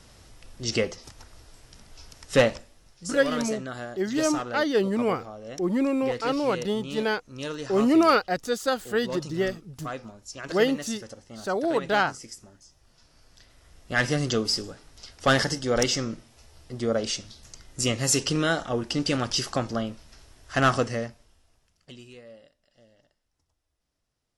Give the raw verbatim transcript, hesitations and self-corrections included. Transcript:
جيد ف Ibrahim ewiem aye nwunu a onwunu no ano odin gina onwunu a etesa fridge de twenty sawoda يعني ثلاث جواب سوا فانا اخذت duration duration زين هسه الكلمه او الكلمتين ما تشيف كومبلين خلينا ناخذها اللي هي